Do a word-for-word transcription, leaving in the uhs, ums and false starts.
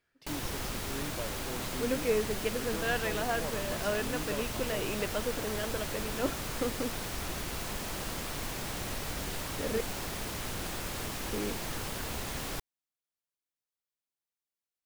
Uno que se quiere sentar a relajarse, a ver una película y le pasa terminando la peli, ¿no? Sí.